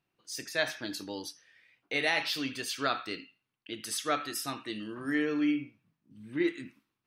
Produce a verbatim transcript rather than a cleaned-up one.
success principles, it actually disrupted. It disrupted something really, really,